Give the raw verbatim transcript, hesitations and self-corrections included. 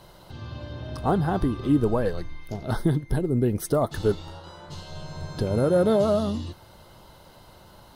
I'm happy either way, like, uh, better than being stuck, but... Da-da-da-da!